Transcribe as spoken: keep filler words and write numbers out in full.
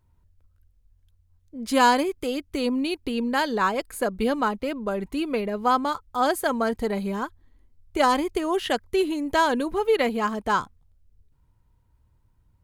જ્યારે તે તેમની ટીમના લાયક સભ્ય માટે બઢતી મેળવવામાં અસમર્થ રહ્યા ત્યારે તેઓ શક્તિહીનતા અનુભવી રહ્યા હતા.